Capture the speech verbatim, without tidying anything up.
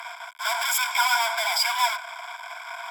Representaba la operación al